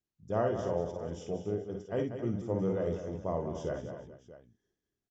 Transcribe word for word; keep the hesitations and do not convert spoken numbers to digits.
Daar zal tenslotte het eindpunt van de reis van Paulus zijn.